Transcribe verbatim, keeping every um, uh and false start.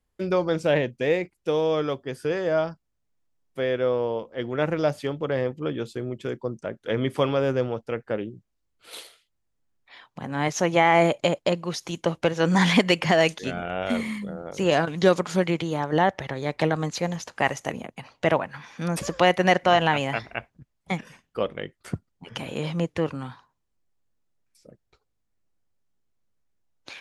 mensaje de texto, lo que sea, pero en una relación, por ejemplo, yo soy mucho de contacto. Es mi forma de demostrar cariño. Bueno, eso ya es, es- es gustitos personales de cada quien. Claro, Sí, claro. ah, yo preferiría hablar, pero ya que lo mencionas, tocar estaría bien. Pero bueno, no se puede tener todo en la vida. Eh, Correcto. ok, es mi turno. Exacto.